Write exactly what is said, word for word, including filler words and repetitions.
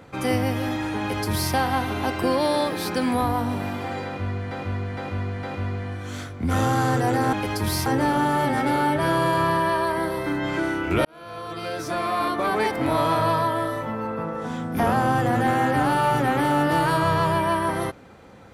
Et tout ça à cause de moi. La la la, et tout ça la la la la. Pleure les arbres avec moi. La la la la la la la.